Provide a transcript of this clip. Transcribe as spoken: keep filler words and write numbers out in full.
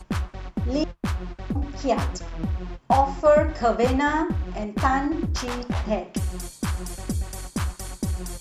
Lim Kiat, Ofer Kavena, and Tan Chi Tek.